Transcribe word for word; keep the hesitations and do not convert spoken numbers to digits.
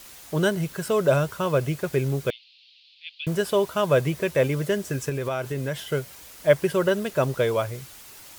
उन्हनि हिक सौ ॾह खां वधीक फ़िल्मूं कयूं, पंज सौ खां वधीक टेलीविज़न सिलसिलेवार जे नश्र एपिसोडनि में कमु कयो आहे।